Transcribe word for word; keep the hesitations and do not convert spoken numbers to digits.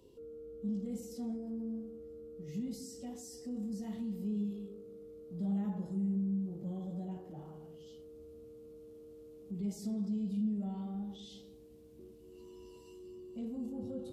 Il descend jusqu'à ce que vous arriviez dans la brume au bord de la plage. Vous descendez du nuage et vous vous retrouvez